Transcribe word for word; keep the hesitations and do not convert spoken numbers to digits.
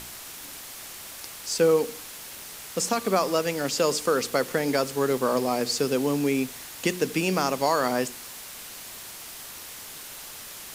So let's talk about loving ourselves first by praying God's word over our lives so that when we get the beam out of our eyes,